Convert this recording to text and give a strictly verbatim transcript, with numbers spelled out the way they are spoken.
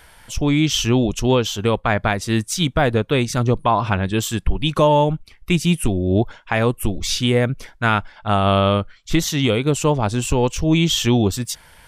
初一十五、初二十六拜拜，其实祭拜的对象就包含了就是土地公、地基主还有祖先。那呃，其实有一个说法是说，初一十五是